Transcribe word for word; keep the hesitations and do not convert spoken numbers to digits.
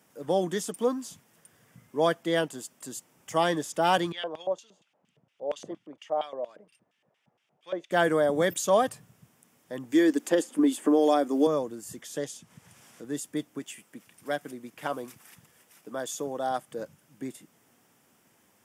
of all disciplines, right down to, to trainers starting young horses or simply trail riding. Please go to our website and view the testimonies from all over the world of the success of this bit, which is rapidly becoming the most sought after bit